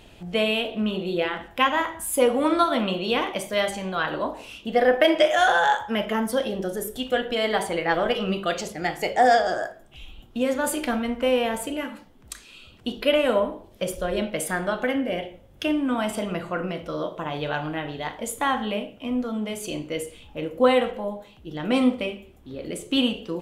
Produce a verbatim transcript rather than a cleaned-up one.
de mi día. Cada segundo de mi día estoy haciendo algo y de repente uh, me canso y entonces quito el pie del acelerador y mi coche se me hace uh, y es básicamente así le hago. Y creo, estoy empezando a aprender que no es el mejor método para llevar una vida estable en donde sientes el cuerpo y la mente y el espíritu